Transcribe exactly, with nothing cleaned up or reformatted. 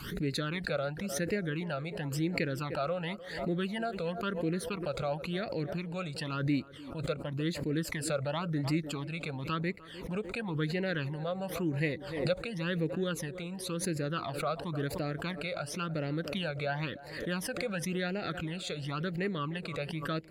बेचारे क्रांति सत्याग्रही नामी तंजीम के रजाकारों ने मुबैना तौर पर पुलिस पर पथराव किया और फिर गोली चला दी। उत्तर प्रदेश पुलिस के सरबराह दिलजीत चौधरी के मुताबिक ग्रुप के मुबैना रहनुमा मफरूर हैं, जबकि जाए वकूआ से तीन सौ से ज्यादा अफराद को गिरफ्तार करके असला बरामद किया गया है। रियासत के वजीर आला अखिलेश यादव ने मामले की तहकीकात